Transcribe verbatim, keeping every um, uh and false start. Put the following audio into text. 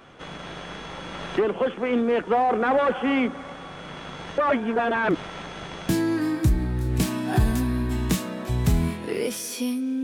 دلخوش به این مقدار نباشید داییدنم